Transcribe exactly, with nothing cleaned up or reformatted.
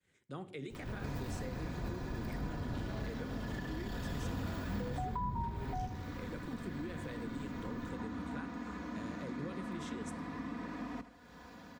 Donc, elle est capable de s'aider plutôt que de jouer. Elle a contribué, parce que c'est un elle a contribué à faire élire d'autres démocrates. Euh, elle doit réfléchir.